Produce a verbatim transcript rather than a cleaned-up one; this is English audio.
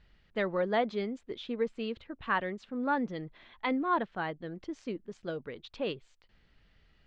There were legends that she received her patterns from London and modified them to suit the Slowbridge taste.